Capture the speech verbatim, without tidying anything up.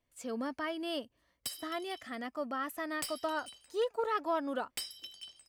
छेउमा पाइने स्थानीय खानाको बासनाको त के कुरा गर्नु र!